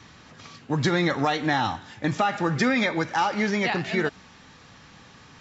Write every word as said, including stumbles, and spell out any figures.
We're doing it right now. In fact, we're doing it without using a yeah, computer.